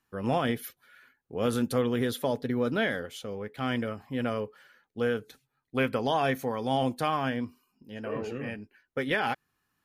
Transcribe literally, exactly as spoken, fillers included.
in life, it wasn't totally his fault that he wasn't there. So it kind of, you know, lived lived a lie for a long time, you know. Sure, sure. And but yeah,